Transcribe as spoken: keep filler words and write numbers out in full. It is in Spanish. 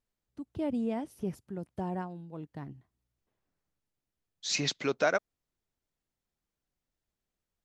¿Tú qué harías si explotara un volcán? Si explotara,